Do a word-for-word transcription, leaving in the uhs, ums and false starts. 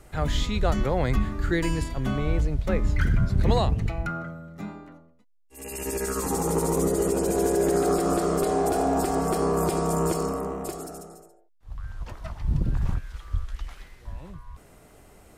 how she got going, creating this amazing place. So come along.